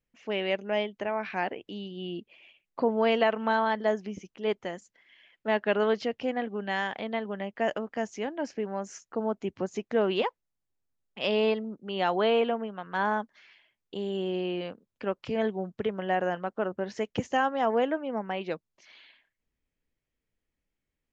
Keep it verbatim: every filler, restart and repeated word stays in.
fue verlo a él trabajar y cómo él armaba las bicicletas. Me acuerdo mucho que en alguna, en alguna oca- ocasión nos fuimos como tipo ciclovía. Él, mi abuelo, mi mamá, eh, creo que algún primo, la verdad no me acuerdo, pero sé que estaba mi abuelo, mi mamá y yo.